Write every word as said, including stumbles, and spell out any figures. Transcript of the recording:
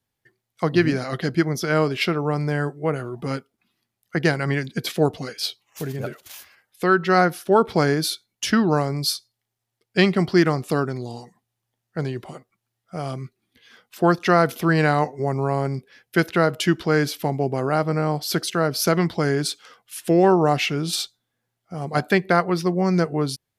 I'll give you that. Okay. People can say, oh, they should have run there, whatever. But again, I mean, it's four plays. What are you going to yep. do? Third drive, four plays, two runs, incomplete on third and long. And then you punt. Um, fourth drive, three and out, one run. Fifth drive, two plays, fumble by Ravenel. Sixth drive, seven plays, four rushes. Um, I think that was the one that was